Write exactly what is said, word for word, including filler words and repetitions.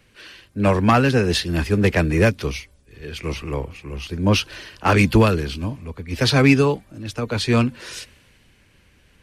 normales de designación de candidatos. Es los, los, los ritmos habituales, ¿no? Lo que quizás ha habido en esta ocasión